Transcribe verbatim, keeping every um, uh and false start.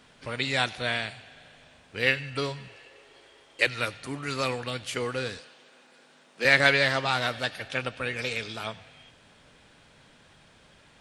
பணியாற்ற வேண்டும் என்ற தூண்டுதல் உணர்ச்சியோடு வேக வேகமாக அந்த கட்டடப் பணிகளை எல்லாம்